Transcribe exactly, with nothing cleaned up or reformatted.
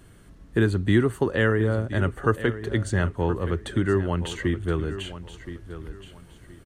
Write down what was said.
It is a beautiful area and a perfect example of a Tudor one-street village.